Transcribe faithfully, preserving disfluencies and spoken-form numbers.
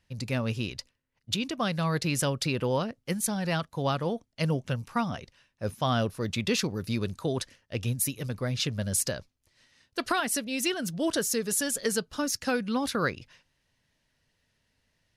to go ahead. Gender minorities Aotearoa, Inside Out Koaro and Auckland Pride have filed for a judicial review in court against the Immigration Minister. The price of New Zealand's water services is a postcode lottery.